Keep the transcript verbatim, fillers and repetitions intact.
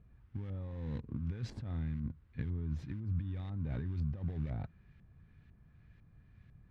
Well, this time it was it was beyond that. It was double that.